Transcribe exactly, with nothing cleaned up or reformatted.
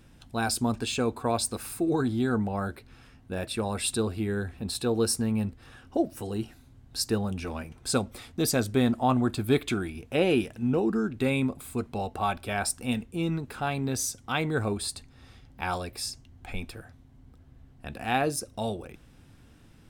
Last month, the show crossed the four-year mark that y'all are still here and still listening and hopefully still enjoying. So this has been Onward to Victory, a Notre Dame football podcast, and in kindness, I'm your host, Alex Painter. And as always,